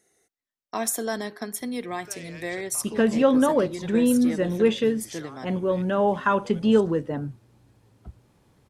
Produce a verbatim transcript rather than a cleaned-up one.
Arcelana continued writing in various school Because you'll know its dreams and wishes and will know how to deal with them.